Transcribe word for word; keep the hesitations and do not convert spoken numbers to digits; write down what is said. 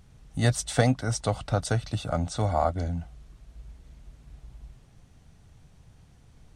Jetzt fängt es doch tatsächlich an zu hageln.